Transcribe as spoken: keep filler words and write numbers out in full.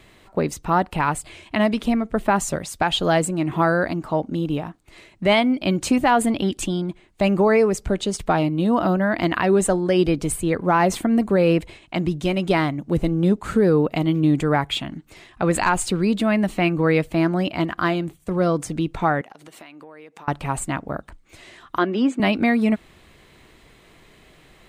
Waves podcast, and I became a professor specializing in horror and cult media. Then, in two thousand eighteen, Fangoria was purchased by a new owner, and I was elated to see it rise from the grave and begin again with a new crew and a new direction. I was asked to rejoin the Fangoria family, and I am thrilled to be part of the Fangoria Podcast Network. On these Nightmare Universe